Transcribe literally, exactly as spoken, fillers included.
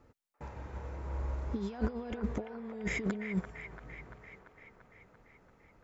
Я говорю полную фигню.